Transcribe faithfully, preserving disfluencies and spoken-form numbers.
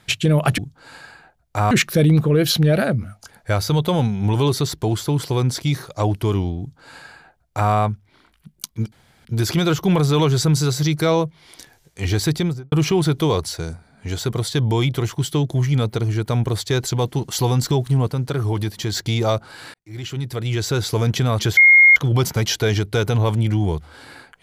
štinou, ať a už kterýmkoliv směrem. Já jsem o tom mluvil se spoustou slovenských autorů a vždycky mě trošku mrzelo, že jsem si zase říkal, že se tím zjednodušují situaci, že se prostě bojí trošku s tou kůží na trh, že tam prostě třeba tu slovenskou knihu na ten trh hodit český a i když oni tvrdí, že se slovenčina na českou vůbec nečte, že to je ten hlavní důvod.